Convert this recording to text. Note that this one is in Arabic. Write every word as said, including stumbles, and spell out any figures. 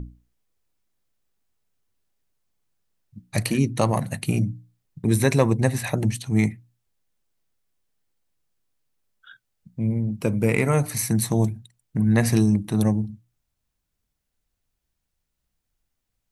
اكيد طبعا اكيد، وبالذات لو بتنافس حد مش طبيعي. مم، طب ايه رأيك في السنسول والناس اللي بتضربه؟